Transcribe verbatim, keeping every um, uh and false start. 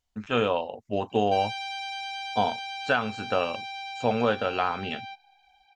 就有博多哦这样子的风味的拉面。